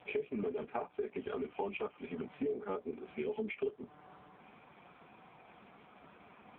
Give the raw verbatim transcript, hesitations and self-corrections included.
Kirchen, wenn er tatsächlich eine freundschaftliche Beziehung hatten, ist sie auch umstritten.